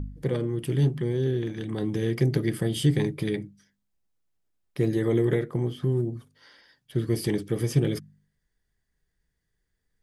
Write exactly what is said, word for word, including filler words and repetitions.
Pero dan mucho el ejemplo de- del man de Kentucky Fried Chicken, que, que él llegó a lograr como su, sus cuestiones profesionales.